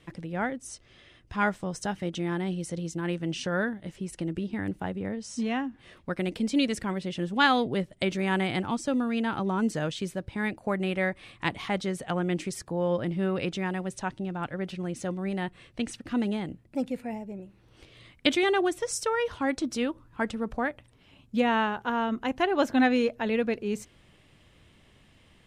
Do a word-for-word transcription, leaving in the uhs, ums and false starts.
back of the yards. Powerful stuff, Adriana. He said he's not even sure if he's going to be here in five years. Yeah. We're going to continue this conversation as well with Adriana and also Marina Alonso. She's the parent coordinator at Hedges Elementary School and who Adriana was talking about originally. So, Marina, thanks for coming in. Thank you for having me. Adriana, was this story hard to do, hard to report? Yeah, um, I thought it was going to be a little bit easy.